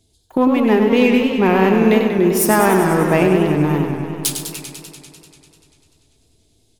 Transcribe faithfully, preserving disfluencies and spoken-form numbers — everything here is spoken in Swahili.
Kumi na mbili mara nne ni sawa na arobaini na nane.